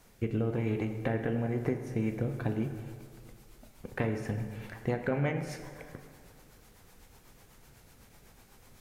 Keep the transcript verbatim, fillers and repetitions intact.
घेतलं होतं हेडिंग टायटलमध्ये तेच आहे इथं खाली, काहीच नाही. त्या कमेंट्स